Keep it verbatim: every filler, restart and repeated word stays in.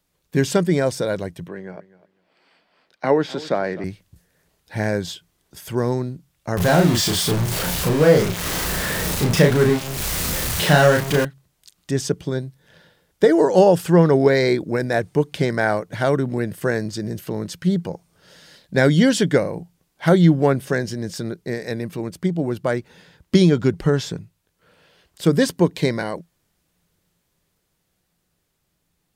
There's something else that I'd like to bring up. Our society has thrown our value system away. Integrity, character, discipline. They were all thrown away when that book came out, How to Win Friends and Influence People. Now, years ago, how you won friends and influence people was by being a good person. So this book came out